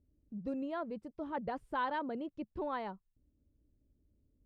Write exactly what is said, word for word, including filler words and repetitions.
ਦੁਨੀਆ ਵਿੱਚ ਤੁਹਾਡਾ ਸਾਰਾ ਮਨੀ ਕਿੱਥੋਂ ਆਇਆ?